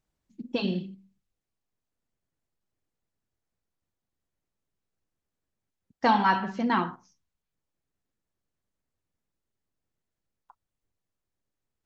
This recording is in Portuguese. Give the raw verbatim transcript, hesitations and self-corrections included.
Sim. Então, lá pro final.